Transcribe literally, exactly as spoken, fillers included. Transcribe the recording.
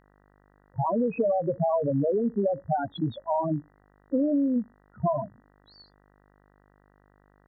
Congress shall have the power to lay and collect taxes on incomes.